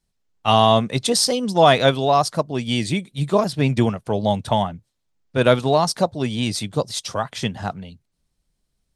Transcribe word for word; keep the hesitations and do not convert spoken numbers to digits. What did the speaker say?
Um, it just seems like over the last couple of years, you you guys have been doing it for a long time, but over the last couple of years, you've got this traction happening.